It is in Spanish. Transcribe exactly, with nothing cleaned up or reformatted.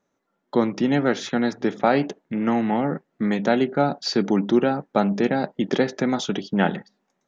Contiene versiones de Fight No More, Metallica, Sepultura, Pantera y tres temas originales.